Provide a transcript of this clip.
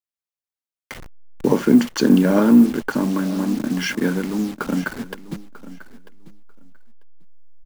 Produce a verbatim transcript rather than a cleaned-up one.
Vor fünfzehn Jahren bekam mein Mann eine schwere Lungenkrankheit.